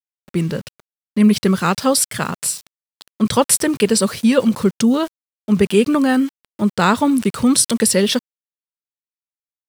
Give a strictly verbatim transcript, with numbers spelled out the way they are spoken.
verbindet, nämlich dem Rathaus Graz. Und trotzdem geht es auch hier um Kultur, um Begegnungen und darum, wie Kunst und Gesellschaft